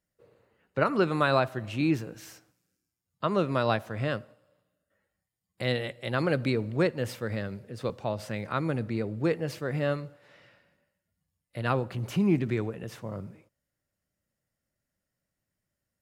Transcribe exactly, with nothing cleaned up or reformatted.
But I'm living my life for Jesus. I'm living my life for him. And, and I'm going to be a witness for him, is what Paul's saying. I'm going to be a witness for him, and I will continue to be a witness for him.